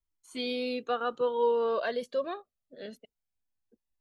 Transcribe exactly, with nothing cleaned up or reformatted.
C'est par rapport au à l'estomac? Heu, c'est